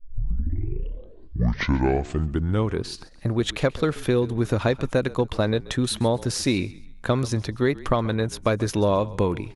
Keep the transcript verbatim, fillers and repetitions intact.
which had often been noticed, and which Kepler filled with a hypothetical planet too small to see, comes into great prominence by this law of Bode.